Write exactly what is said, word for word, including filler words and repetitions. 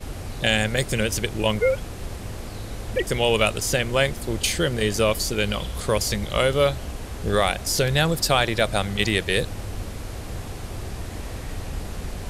and make the notes a bit longer. Make them all about the same length. We'll trim these off so they're not crossing over. Right, so now we've tidied up our MIDI a bit.